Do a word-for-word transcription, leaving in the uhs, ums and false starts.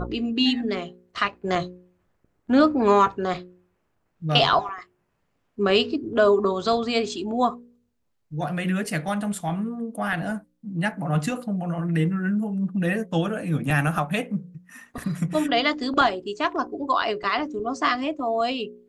bim bim này, thạch này, nước ngọt này, Vâng. kẹo này. Mấy cái đồ đồ râu ria thì chị mua. Gọi mấy đứa trẻ con trong xóm qua nữa, nhắc bọn nó trước, không bọn nó đến đến hôm hôm đấy tối nó lại ở nhà nó học hết. Hôm đấy là thứ bảy thì chắc là cũng gọi một cái là chúng nó sang hết thôi.